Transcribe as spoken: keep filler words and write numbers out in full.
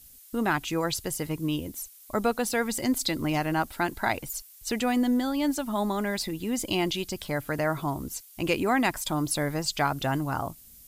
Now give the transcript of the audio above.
who match your specific needs, or book a service instantly at an upfront price. So join the millions of homeowners who use Angie to care for their homes and get your next home service job done well.